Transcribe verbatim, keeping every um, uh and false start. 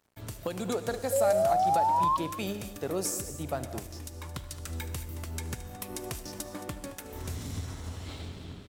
Penduduk terkesan akibat P K P terus dibantu.